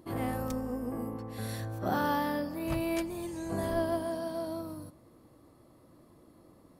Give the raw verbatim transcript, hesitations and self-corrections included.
help falling in love.